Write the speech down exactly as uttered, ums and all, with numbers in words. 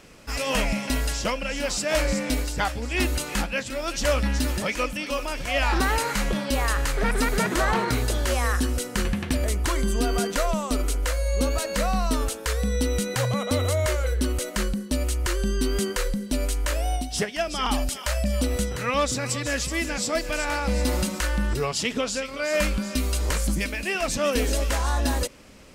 Sombra U S A, Capulín, Andrés Production. Hoy contigo, magia. Magia, magia. En Queens, Nueva York, Nueva York. Se llama Rosa sin espinas. Hoy para los hijos del rey. Bienvenidos hoy.